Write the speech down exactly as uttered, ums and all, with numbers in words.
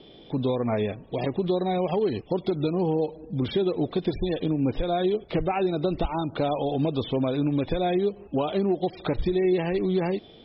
ku dooranayaan waxay ku dooranayaan waxa weeye horta danuhu bulshada uu ka tirsan yahay inuu matalayo ka bacdina danta caamka oo ummadda Soomaaliyeed inuu matalayo waa inuu qof karti leeyahay u yahay